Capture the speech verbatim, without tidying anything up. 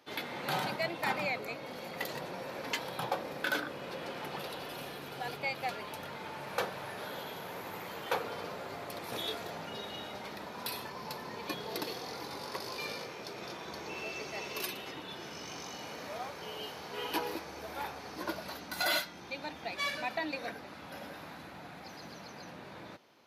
Chicken curry అండి, తలకాయ curry. ఇది బోటి బోటి curry, liver fry, mutton liver fry.